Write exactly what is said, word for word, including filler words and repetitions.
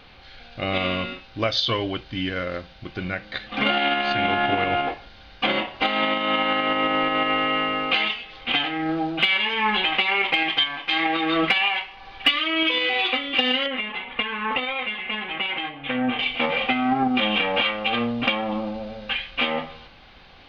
Uh, less so with the uh, with the neck single coil.